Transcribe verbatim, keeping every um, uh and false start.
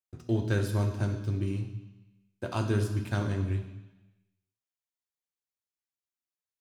Others want them to be, the others become angry.